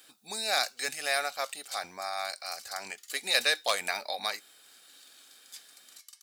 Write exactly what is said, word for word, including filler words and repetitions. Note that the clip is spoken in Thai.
เมื่อเดือนที่แล้วนะครับที่ผ่านมาทาง Netflix เนี่ยได้ปล่อยหนังออกมา